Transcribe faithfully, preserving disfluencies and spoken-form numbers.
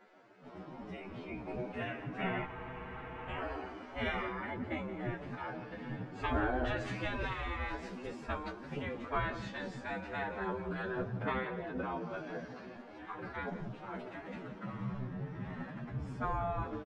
So I'm just gonna ask you some few questions and then I'm gonna pan it over there. Okay? Okay. So